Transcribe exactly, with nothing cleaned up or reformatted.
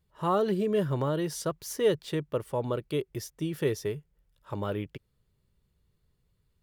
हाल ही में हमारे सबसे अच्छे परफ़ॉर्मर के इस्तीफ़े से हमारी टी